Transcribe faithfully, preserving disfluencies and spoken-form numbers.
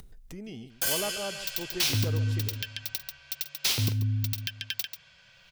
তিনি কলাকার শোতে বিচারক ছিলেন।